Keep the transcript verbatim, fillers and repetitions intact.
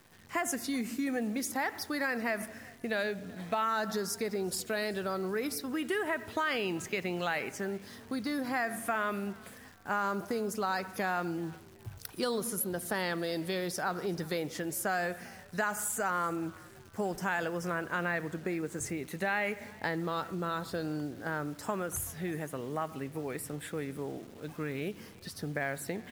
has a few human mishaps. We don't have, you know, barges getting stranded on reefs, but we do have planes getting late, and we do have um, um, things like um, illnesses in the family and various other interventions. So thus um, Paul Taylor was un- unable to be with us here today, and Ma- Martin um, Thomas, who has a lovely voice, I'm sure you will agree, just to embarrass him.